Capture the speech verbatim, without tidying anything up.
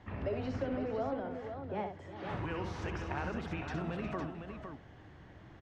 Maybe you just don't know me well enough yet. Will six atoms be too many for...